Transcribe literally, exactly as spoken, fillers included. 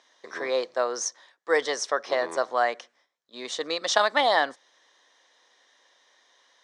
mm-hmm. create those bridges for kids mm-hmm. of like, you should meet Michelle McMahon.